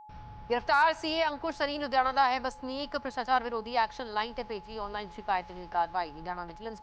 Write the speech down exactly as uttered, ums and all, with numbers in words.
गिरफ्तार सीए अंकुश सनी लुधियाना का है बसनीक भ्रष्टाचार विरोधी एक्शन लाइन से भेजी ऑनलाइन शिकायत की कार्रवाई। लुधियाना विजिलेंस